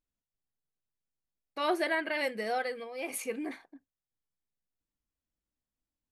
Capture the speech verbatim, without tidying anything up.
Todos eran revendedores, no voy a decir nada.